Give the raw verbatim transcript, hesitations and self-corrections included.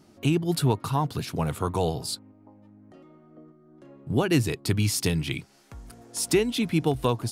able to accomplish one of her goals. What is it to be stingy? Stingy people focus